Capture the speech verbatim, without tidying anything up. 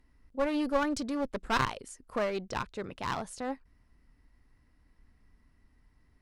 "What are you going to do with the prize?" queried Doctor McAllister.